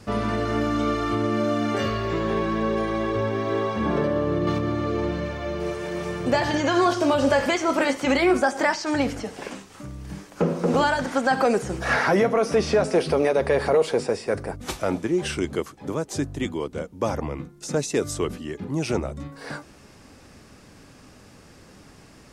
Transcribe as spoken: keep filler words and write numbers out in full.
Даже не думала, что можно так весело провести время в застрявшем лифте. Была рада познакомиться. А я просто счастлив, что у меня такая хорошая соседка. Андрей Шиков, двадцать три года, бармен, сосед Софьи, не женат.